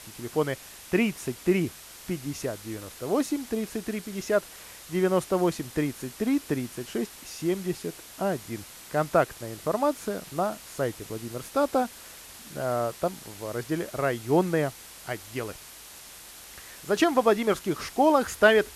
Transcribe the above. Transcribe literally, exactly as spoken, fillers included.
Телефоны тридцать три пятьдесят девяносто восемь, тридцать три пятьдесят девяносто восемь, тридцать три тридцать шесть семьдесят один. Контактная информация на сайте Владимирстата, там в разделе «Районные отделы». Зачем во владимирских школах ставят